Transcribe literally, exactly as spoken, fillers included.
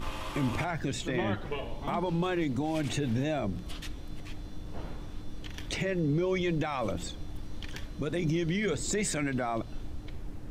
in Pakistan. Huh? Our money going to them, ten million dollars. But they give you a six hundred dollars.